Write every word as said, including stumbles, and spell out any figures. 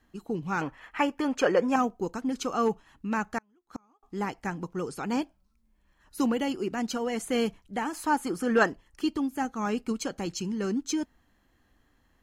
khủng hoảng hay tương trợ lẫn nhau của các nước châu Âu mà càng lúc khó lại càng bộc lộ rõ nét. Dù mới đây Ủy ban châu Âu E C đã xoa dịu dư luận khi tung ra gói cứu trợ tài chính lớn chưa